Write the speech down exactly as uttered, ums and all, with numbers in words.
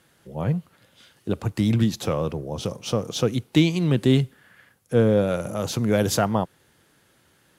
druer, ikke? Eller på delvis tørrede druer. Så, så, så ideen med det, øh, som jo er det samme